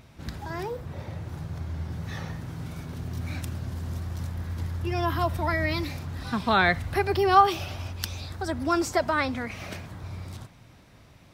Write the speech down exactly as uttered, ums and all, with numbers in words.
You don't know how far I ran? How far? Pepper came out. I was like one step behind her.